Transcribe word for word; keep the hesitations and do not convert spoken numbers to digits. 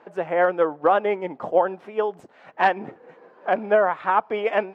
of hair and they're running in cornfields and and they're happy and